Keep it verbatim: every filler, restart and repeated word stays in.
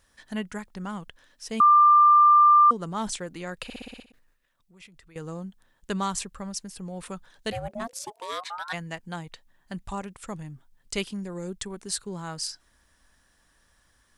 and had dragged him out, saying he would kill the master at the arcade. Wishing to be alone, the master promised Mister Morpher that he would not seek the action again that night, and parted from him, taking the road toward the schoolhouse.